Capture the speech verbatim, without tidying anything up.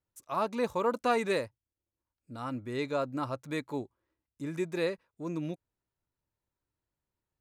ಆಗ್ಲೇ ಹೊರಡ್ತಾ ಇದೆ. ನಾನ್ ಬೇಗ ಅದ್ನ ಹತ್ಬೇಕು, ಇಲ್ದಿದ್ರೆ ಒಂದ್ ಮುಖ್ಯ